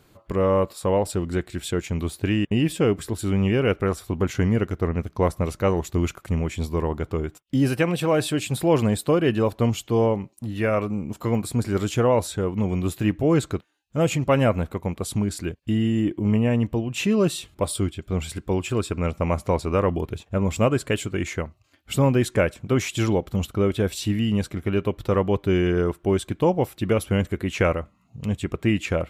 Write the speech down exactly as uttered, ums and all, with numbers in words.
протусовался в Executive Search индустрии. И все, я выпустился из универа и отправился в тот большой мир, о котором я так классно рассказывал, что вышка к нему очень здорово готовит. И затем началась очень сложная история. Дело в том, что я в каком-то смысле разочаровался ну, в индустрии поиска. Она очень понятная в каком-то смысле. И у меня не получилось, по сути, потому что если получилось, я бы, наверное, там остался, да, работать. Я думал, что надо искать что-то еще. Что надо искать? Это очень тяжело, потому что когда у тебя в си ви несколько лет опыта работы в поиске топов, тебя воспринимают как эйч ар. Ну, типа, ты эйч ар.